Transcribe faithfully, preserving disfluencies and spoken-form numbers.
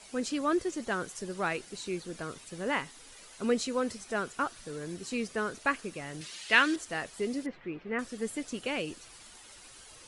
When she wanted to dance to the right, the shoes would dance to the left, and when she wanted to dance up the room, the shoes danced back again, down the steps, into the street, and out of the city gate.